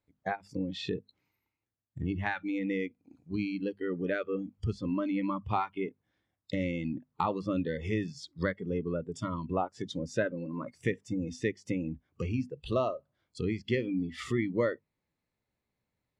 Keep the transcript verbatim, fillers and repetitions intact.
affluent shit. And he'd have me in there, weed, liquor, whatever, put some money in my pocket. And I was under his record label at the time, Block six one seven, when I'm like fifteen, sixteen. But he's the plug. So he's giving me free work.